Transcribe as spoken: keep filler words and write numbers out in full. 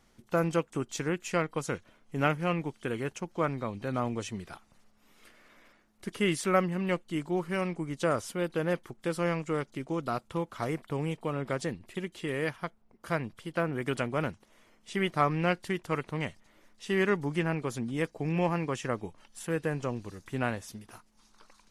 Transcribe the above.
집단적 조치를 취할 것을 이날 회원국들에게 촉구한 가운데 나온 것입니다. 특히 이슬람협력기구 회원국이자 스웨덴의 북대서양조약기구 나토 가입 동의권을 가진 튀르키예의 하칸 피단 외교장관은 시위 다음 날 트위터를 통해 시위를 묵인한 것은 이에 공모한 것이라고 스웨덴 정부를 비난했습니다.